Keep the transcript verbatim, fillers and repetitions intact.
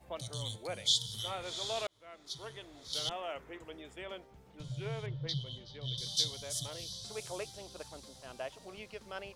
fund her own wedding. No, there's a lot of um, brigands and other people in New Zealand, deserving people in New Zealand that could do with that money. So we're collecting for the Clinton Foundation. Will you give money